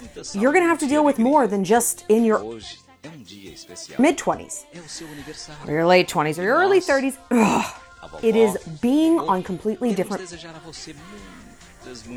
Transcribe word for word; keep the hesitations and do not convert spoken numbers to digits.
you're going to have to deal with more than just in your mid-twenties, or your late twenties, or your early thirties. Ugh. It is being on completely different